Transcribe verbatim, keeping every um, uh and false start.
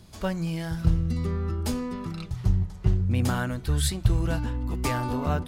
Compagnia. Mi mano in tu cintura, copiando a